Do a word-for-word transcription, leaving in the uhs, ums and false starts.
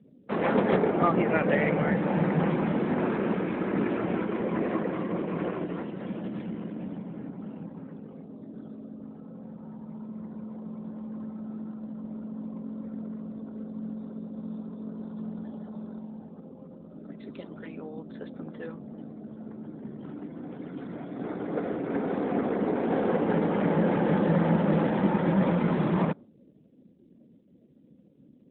Oh, he's not there anymore. It's getting pretty old system too.